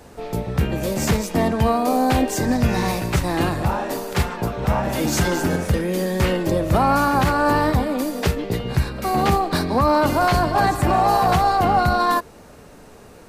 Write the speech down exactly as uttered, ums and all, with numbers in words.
This is that once in a lifetime. This is the thrill divine. Oh, what's more?